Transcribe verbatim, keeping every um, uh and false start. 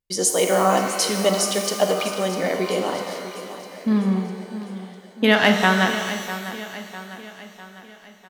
use this later on to minister to other people in your everyday life. Hmm. You know, I found that